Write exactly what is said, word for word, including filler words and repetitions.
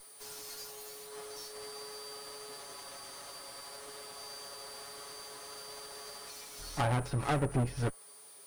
I had some other pieces of